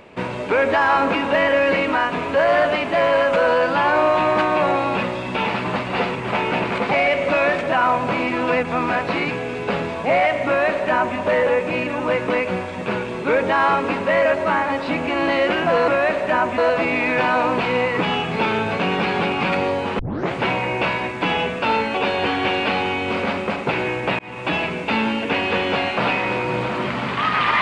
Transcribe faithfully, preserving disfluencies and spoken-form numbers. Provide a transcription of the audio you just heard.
Bird dog, you better leave my lovey-dove alone. Hey, bird dog, get away from my cheek. Hey, bird dog, you better get away quick. Bird dog, you better find a chicken little bird dog of your own, yeah.